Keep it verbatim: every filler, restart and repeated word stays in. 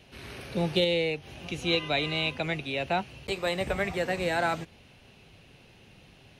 क्योंकि किसी एक भाई ने कमेंट किया था एक भाई ने कमेंट किया था कि यार आप